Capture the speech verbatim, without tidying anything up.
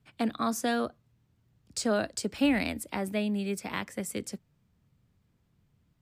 and also to, to parents as they needed to access it to